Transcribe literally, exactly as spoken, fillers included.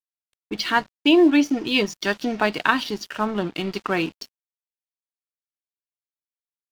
which had seen recent use judging by the ashes crumbling in the grate.